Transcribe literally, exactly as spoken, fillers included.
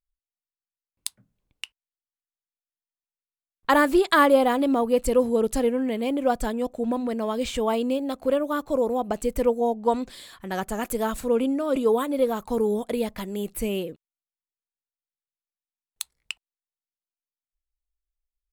Arathi a rĩera nĩ maugĩte rũhuho rũtarĩ rũnene nĩ rwatanywo kuma mwena wa gĩcũa-inĩ na kũrĩa rũgakorwo rwambatĩte rũgongo na gatagatĩ ga bũrũri, no riũa nĩ rĩgakorwo rĩakanĩte.